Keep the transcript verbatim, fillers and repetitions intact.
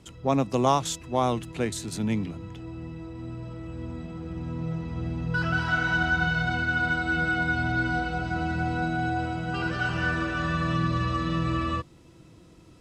one of the last wild places in England.